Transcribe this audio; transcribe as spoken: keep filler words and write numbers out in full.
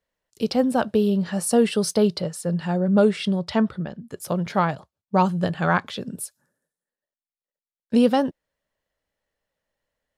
It ends up being her social status and her emotional temperament that's on trial, rather than her actions. The event